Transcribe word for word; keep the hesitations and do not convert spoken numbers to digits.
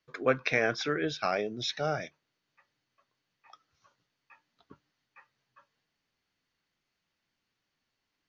Look what Cancer is high in the sky.